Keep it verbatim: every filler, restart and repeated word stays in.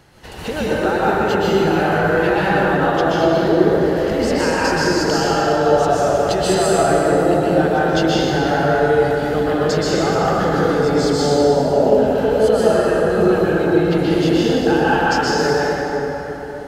Here in the back of the Please access the styles just so in the back of the chicken carrier, you're not going to tip it up because it's small. So, we're going to be making sure that access there.